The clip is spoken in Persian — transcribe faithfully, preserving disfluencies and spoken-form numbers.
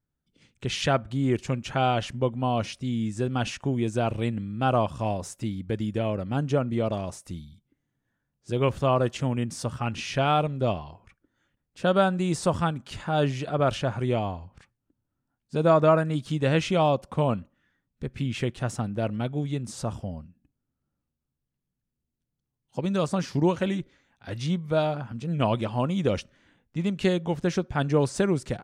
که شبگیر چون چشم بگماشتی ز مشکوی زرین مرا خواستی به دیدار من جان بیاراستی ز گفتار چونین سخن شرم دار چه بندی سخن کژ ابر شهریار ز دادار نیکی دهش یاد کن به پیش کس اندر مگوی این سخن. خب این داستان شروع خیلی عجیب و همچنین ناگهانی داشت. دیدیم که گفته شد پنجاه و سه روز که